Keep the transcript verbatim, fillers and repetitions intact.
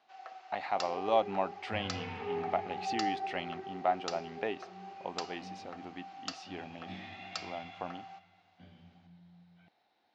I have a lot more training, in like serious training in banjo than in bass, although bass is a little bit easier maybe to learn for me.